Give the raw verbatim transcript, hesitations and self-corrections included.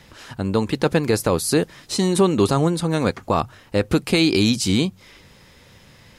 안동 피터팬 게스트하우스, 신손 노상훈 성형외과, 에프케이에이지,